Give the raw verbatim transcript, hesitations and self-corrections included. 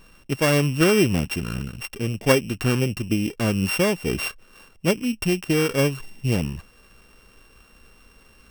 If I am very much in earnest, and quite determined to be unselfish, let me take care of him.